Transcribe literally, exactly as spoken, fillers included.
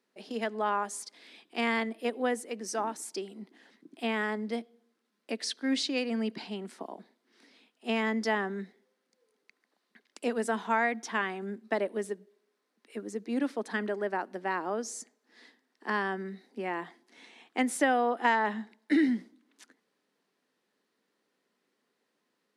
he had lost, and it was exhausting and excruciatingly painful. And um, it was a hard time, but it was a it was a beautiful time to live out the vows. Um, yeah. And so uh,